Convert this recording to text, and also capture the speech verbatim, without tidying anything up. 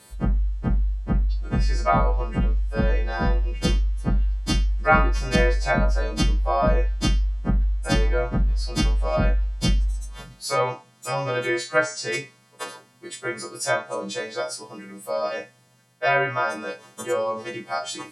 This is about one hundred thirty-nine, one hundred. Round it to the nearest ten, I'd say one hundred five. There you go, it's one hundred five. So all I'm going to do is press T, which brings up the tempo, and change that to one hundred five. Bear in mind that your MIDI patch that